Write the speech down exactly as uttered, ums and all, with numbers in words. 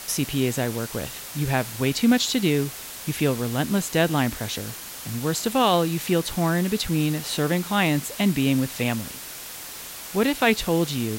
C P As I work with. You have way too much to do, you feel relentless deadline pressure, and worst of all, you feel torn between serving clients and being with family. What if I told you